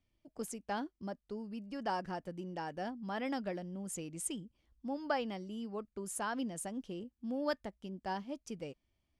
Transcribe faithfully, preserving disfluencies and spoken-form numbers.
ಕುಸಿತ ಮತ್ತು ವಿದ್ಯುದಾಘಾತದಿಂದಾದ ಮರಣಗಳನ್ನೂ ಸೇರಿಸಿ ಮುಂಬೈನಲ್ಲಿ ಒಟ್ಟು ಸಾವಿನ ಸಂಖ್ಯೆ ಮೂವತ್ತಕ್ಕಿಂತ ಹೆಚ್ಚಿದೆ.